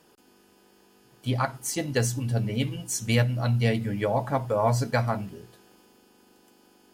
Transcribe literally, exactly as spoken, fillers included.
Die Aktien des Unternehmens werden an der New Yorker Börse gehandelt.